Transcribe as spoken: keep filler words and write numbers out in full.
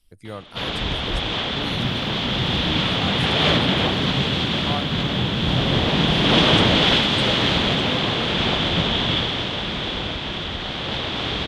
If you're on iTunes,